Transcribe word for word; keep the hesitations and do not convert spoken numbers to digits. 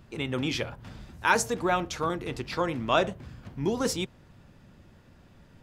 in Indonesia. As the ground turned into churning mud, Mulus